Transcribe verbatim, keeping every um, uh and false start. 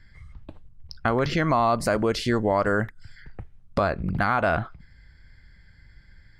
I would hear mobs, I would hear water, but nada.